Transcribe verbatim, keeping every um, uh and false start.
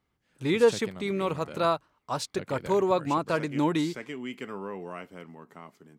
leadership ಟೀಮ್ನವ್ರ್ ಹತ್ರ ಅಷ್ಟ್ ಕಠೋರವಾಗ್ ಮಾತಾಡಿದ್ ನೋಡಿ